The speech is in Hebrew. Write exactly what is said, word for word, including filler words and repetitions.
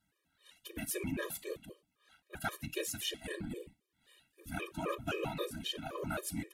כי בעצם מינפתי אותו. לקחתי כסף שאין לי, ועל כל הבלון הזה של ההון העצמי